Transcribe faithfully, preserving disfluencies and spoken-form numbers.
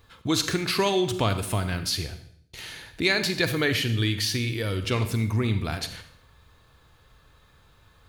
was controlled by the financier. The Anti-Defamation League C E O, Jonathan Greenblatt,